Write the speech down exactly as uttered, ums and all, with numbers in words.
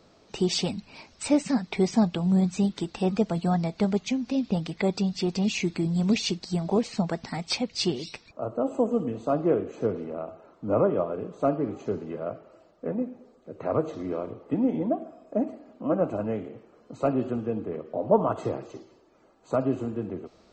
Tishin, Cesar Tusan Dongmunzi ki Tende Bayona Dumbachum Denten ki Gardin Jedin Shugu Nimushik Yingor Sombatan Chepchik. Ata sosu mi Sanjay Chölia, Nara Yari, Sanjay Chölia, any Tara Chölia, Dini Ina, and Manatane, Sanjay Jumdende, Oma Machiachi, Sanjay Jumdende.